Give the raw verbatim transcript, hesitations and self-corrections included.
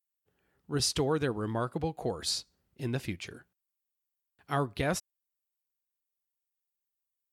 restore their remarkable course in the future. Our guest